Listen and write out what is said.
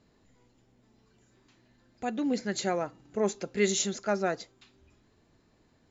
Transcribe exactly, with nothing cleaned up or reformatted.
подумай сначала просто прежде чем сказать